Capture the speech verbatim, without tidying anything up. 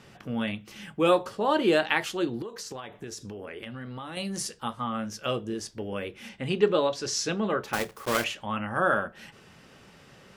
point? Well, Claudia actually looks like this boy and reminds Hans of this boy, and he develops a similar type crush on her.